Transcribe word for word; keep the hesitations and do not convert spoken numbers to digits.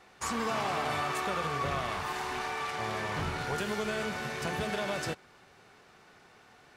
좋습니다. 축하드립니다. 어, 오제무구는 장편 드라마 제